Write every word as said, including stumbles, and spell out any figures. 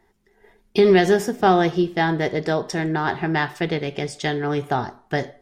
In Rhizocephala he found that adults are not hermaphroditic as generally thought, but